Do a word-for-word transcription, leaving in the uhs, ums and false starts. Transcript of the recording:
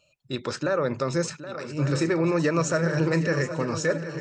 Y pues claro, entonces, inclusive uno ya no sabe realmente reconocer